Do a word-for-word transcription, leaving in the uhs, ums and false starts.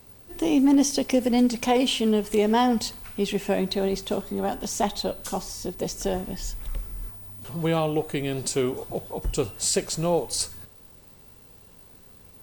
The Minister give an indication of the amount he's referring to when he's talking about the set-up costs of this service? We are looking into up, up to six notes.